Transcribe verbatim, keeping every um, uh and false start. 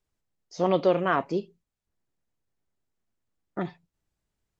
Sono tornati? Ah,